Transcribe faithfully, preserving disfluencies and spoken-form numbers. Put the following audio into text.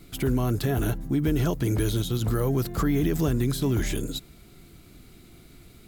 Western Montana, we've been helping businesses grow with creative lending solutions.